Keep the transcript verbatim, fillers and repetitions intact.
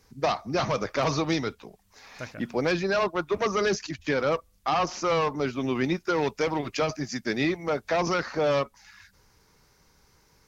Да, няма да казвам името. Така. И понеже нямахме дума за Левски вчера, аз между новините от евроучастниците ни казах